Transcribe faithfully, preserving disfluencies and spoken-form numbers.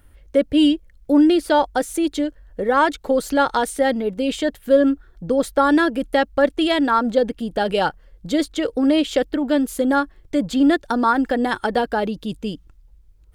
ते फ्ही उन्नी सौ अस्सी च राज खोसला आसेआ निर्देशत फिल्म दोस्ताना गित्तै परतियै नामजद्द कीता गेआ, जिस च उ'नें शत्रुघ्न सिन्हा ते जीनत अमान कन्नै अदाकारी कीती।